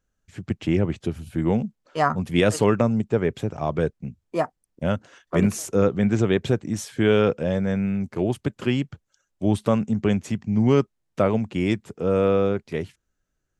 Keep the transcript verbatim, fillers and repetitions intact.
wie viel Budget habe ich zur Verfügung ja. und wer soll dann mit der Website arbeiten. Ja. Ja, wenn's, äh, wenn das eine Website ist für einen Großbetrieb, wo es dann im Prinzip nur darum geht, äh, gleich